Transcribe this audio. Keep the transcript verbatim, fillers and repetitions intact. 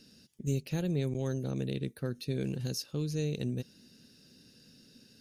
The Academy Award-nominated cartoon has Jose and May.